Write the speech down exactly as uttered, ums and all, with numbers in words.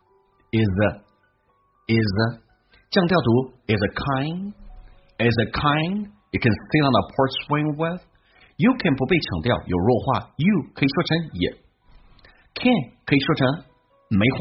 is is 降调读 is a kind is a kind you can sit on a porch swing with. You can 不被强调有弱化 you 可以说成也 can 可以说成没